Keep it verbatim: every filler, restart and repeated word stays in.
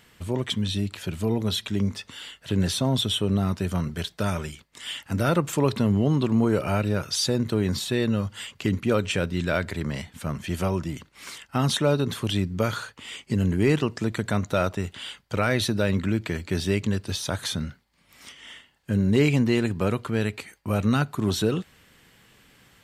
volksmuziek. Vervolgens klinkt Renaissance-sonate van Bertali. En daarop volgt een wondermooie aria Sento in seno che in pioggia di lagrime van Vivaldi. Aansluitend voorziet Bach in een wereldlijke kantate Preise dein Glücke, gesegnete Sachsen. Een negendelig barokwerk waarna Crousel